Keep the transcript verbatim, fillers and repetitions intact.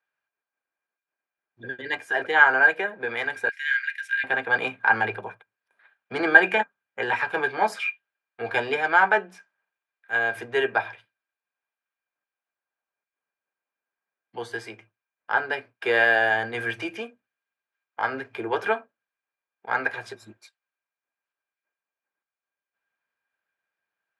بما إنك سألتني على ملكة بما إنك سألتني على ملكة أسألك أنا كمان إيه عن ملكة برضه. مين الملكة اللي حكمت مصر وكان ليها معبد آه في الدير البحري؟ بص يا سيدي، عندك آه نفرتيتي، وعندك كليوباترا، وعندك حتشبسوت.